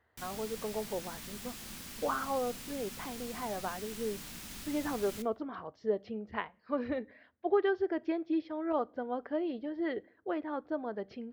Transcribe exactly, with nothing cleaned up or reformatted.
然后或是公公婆婆就说，哇哦，这也太厉害了吧，就是世界上怎么有这么好吃的青菜，或者不过就是个煎鸡胸肉，怎么可以就是味道这么的清